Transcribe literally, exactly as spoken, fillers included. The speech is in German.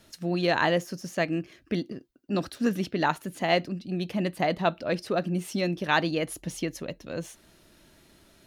wo ihr alles sozusagen bel noch zusätzlich belastet seid und irgendwie keine Zeit habt, euch zu organisieren. Gerade jetzt passiert so etwas.